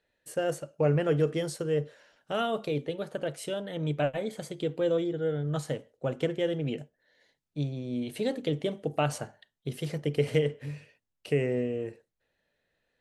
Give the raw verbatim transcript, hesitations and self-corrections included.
Quizás, o al menos yo pienso de, ah, ok, tengo esta atracción en mi país, así que puedo ir, no sé, cualquier día de mi vida. Y fíjate que el tiempo pasa, y fíjate que, que